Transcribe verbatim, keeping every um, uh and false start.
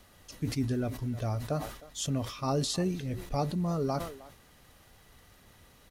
Gli ospiti della puntata sono Halsey e Padma Lakshmi.